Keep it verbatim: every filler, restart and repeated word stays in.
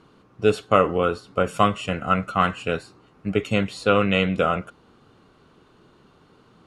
This part was, by function, unconscious, and became so named the unconscious.